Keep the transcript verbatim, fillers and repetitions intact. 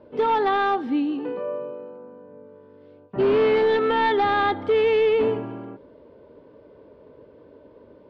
dans la vie. Il me l'a dit.